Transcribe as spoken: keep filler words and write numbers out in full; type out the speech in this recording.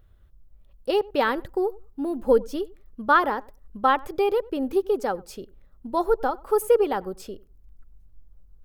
ଏ ପ୍ୟାଣ୍ଟ୍‌କୁ ମୁଁ ଭୋଜି, ବାରାତ୍, ବାର୍ଥଡେରେ ପିନ୍ଧିକି ଯାଉଛି, ବହୁତ ଖୁସି ବି ଲାଗୁଛି ।